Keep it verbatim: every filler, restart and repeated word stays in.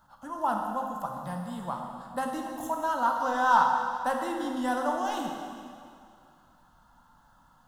เฮ้ยเมื่อวานกูว่ากูฝันถึงแดนดี้ว่ะแดนดี้มันโคตรน่ารักเลยอะแดนดี้มีเมียแล้วนะเว้ย